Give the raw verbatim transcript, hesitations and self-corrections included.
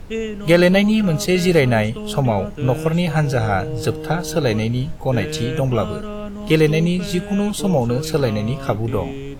गेलेनायनि मोनसे जिरायनाय समाव नखरनि हान्जाहा जोबथा सोलायनायनि गनायथि दंब्लाबो गेलेनायनि जिखुनु समावनो सोलायनायनि खाबु दं।